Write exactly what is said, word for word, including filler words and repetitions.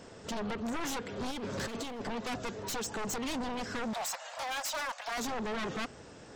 Бабружик и хоккейный комментатор чешского телевидения Михаил Босов. И начало приложил бы нам